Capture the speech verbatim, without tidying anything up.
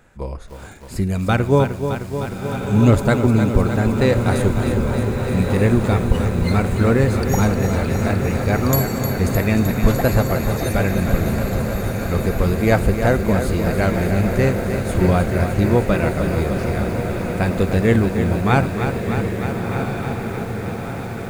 Sin embargo, un obstáculo importante ha surgido. Ni Terelu Campos ni Mar Flores, madres de Alejandra y Carlos, estarían dispuestas a participar en el proyecto, lo que podría afectar considerablemente su atractivo para la audiencia. Tanto Terelu como Mar